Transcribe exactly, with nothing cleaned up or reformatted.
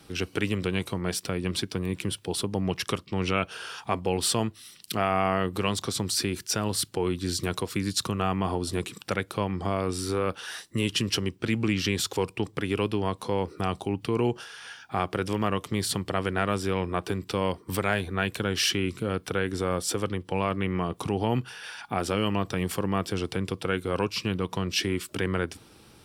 Takže prídem do nejakého mesta, idem si to nejakým spôsobom odškrtnúť, že a bol som. A Grónsko som si chcel spojiť s nejakou fyzickou námahou, s nejakým trekom, a s niečím, čo mi priblíži skôr tú prírodu ako na kultúru. A pred dvoma rokmi som práve narazil na tento vraj najkrajší trek za Severným polárnym kruhom a zaujímala tá informácia, že tento trek ročne dokončí v priemere